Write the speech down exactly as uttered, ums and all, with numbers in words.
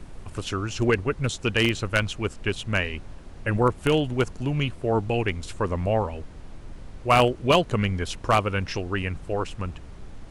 Officers who had witnessed the day's events with dismay, and were filled with gloomy forebodings for the morrow. While welcoming this providential reinforcement,